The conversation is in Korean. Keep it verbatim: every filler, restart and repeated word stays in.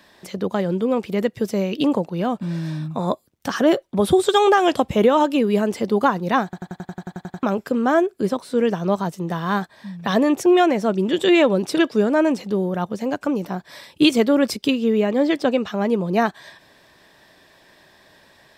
제도가 연동형 비례대표제인 거고요. 음. 어, 다른 뭐 소수 정당을 더 배려하기 위한 제도가 아니라 만큼만 의석수를 나눠 가진다라는 음. 측면에서 민주주의의 원칙을 구현하는 제도라고 생각합니다. 이 제도를 지키기 위한 현실적인 방안이 뭐냐?